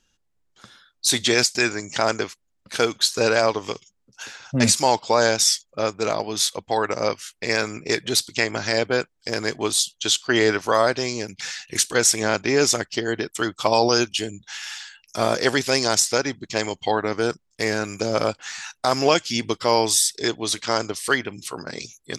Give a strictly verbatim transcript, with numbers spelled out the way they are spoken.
suggested and kind of coaxed that out of a, hmm. a small class uh, that I was a part of. And it just became a habit, and it was just creative writing and expressing ideas. I carried it through college, and uh, everything I studied became a part of it. And uh, I'm lucky because it was a kind of freedom for me. You